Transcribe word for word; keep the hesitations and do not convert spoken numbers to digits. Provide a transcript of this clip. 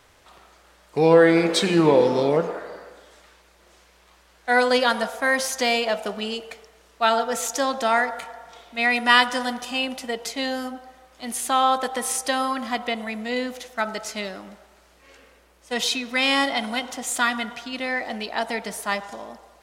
Glory to you, O Lord. Early on the first day of the week, while it was still dark, Mary Magdalene came to the tomb and saw that the stone had been removed from the tomb. So she ran and went to Simon Peter and the other disciple